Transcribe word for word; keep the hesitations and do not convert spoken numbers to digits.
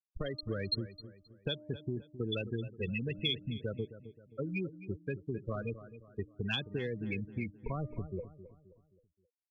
Price rises, substitutes for leather and imitations of it are used for fiscal products that cannot bear the increased cost of it.